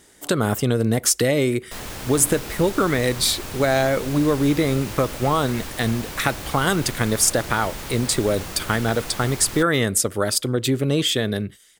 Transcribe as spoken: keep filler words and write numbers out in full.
Aftermath, you know, the next day was the pilgrimage where we were reading book one and had planned to kind of step out into a time out of time experience of rest and rejuvenation and